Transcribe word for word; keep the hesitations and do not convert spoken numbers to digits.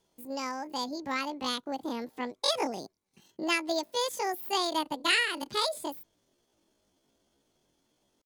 know that he brought it back with him from Italy. Now, the officials say that the guy, the patient,